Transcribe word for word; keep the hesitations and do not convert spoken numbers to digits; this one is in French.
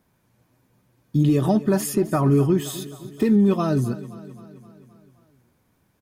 Il est remplacé par le Russe Temmuraz.